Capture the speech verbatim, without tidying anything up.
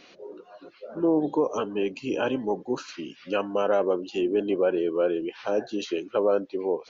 Nubwo Amge ari mugufi, nyamara ababyeyi be ni barebare bihagije nk'abandi bose.